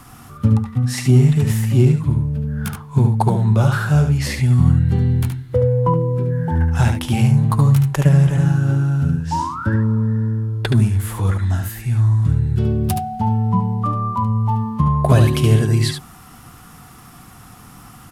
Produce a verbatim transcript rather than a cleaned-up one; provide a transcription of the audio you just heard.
Si eres ciego o con baja visión, aquí encontrarás tu información. Cualquier disposición